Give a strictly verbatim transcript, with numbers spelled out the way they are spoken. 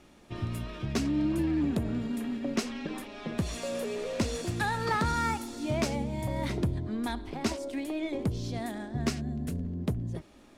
Unlike, yeah, my past relations,